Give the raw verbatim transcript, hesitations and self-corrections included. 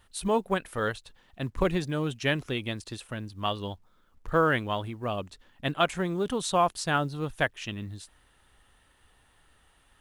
Smoke went first, and put his nose gently against his friend's muzzle, purring while he rubbed, and uttering little soft sounds of affection in his